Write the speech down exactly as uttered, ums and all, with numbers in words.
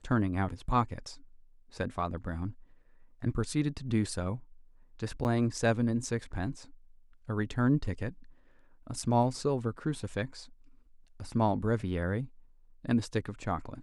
turning out his pockets," said Father Brown, and proceeded to do so, displaying seven and sixpence, a return ticket, a small silver crucifix, a small breviary, and a stick of chocolate.